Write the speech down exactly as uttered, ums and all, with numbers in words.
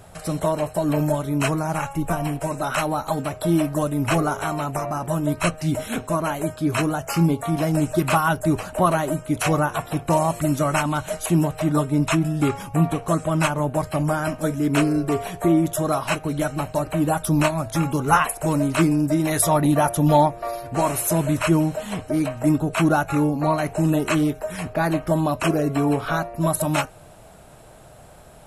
तर तल्लो मरिन होला राति पानी पर्दा हावा आउँदा के गरिन् होला आमा बाबा भनी कति कराएकी होला छिमेकीलाई नि के बाल्थ्यो पराएकी छोरा आफू त पिञ्जडामा श्रीमती लगिन् चिल्ले हुन्थ्यो कल्पना र वर्तमान अहिले मिल्दै त्यही छोराहरूको यादमा तर्किरहेको छु म जिउँदो लास पनि दिनदिनै सडिरहेको छु म वर्ष बित्यो एक दिनको कुरा थियो मलाई कुनै एक कार्यक्रममा पुर्याइदियो हातमा समात